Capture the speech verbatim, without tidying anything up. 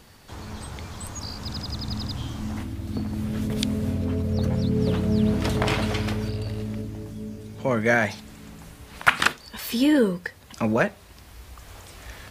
Poor guy. A fugue. A what?